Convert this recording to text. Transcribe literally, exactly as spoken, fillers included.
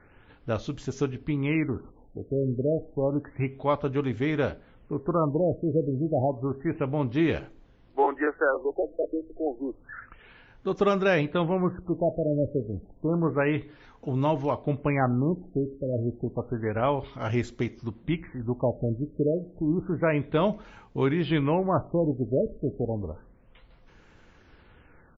da subseção de Pinheiros, doutor André Félix Ricota de Oliveira. Doutor André, seja bem-vindo à Rádio Justiça, bom dia. Bom dia, Sérgio, eu quero saber do convite. Doutor André, então vamos explicar para a nossa gente. Temos aí o novo acompanhamento feito pela Receita Federal a respeito do Pix e do cartão de crédito. Isso já então originou uma série de golpes, doutor André?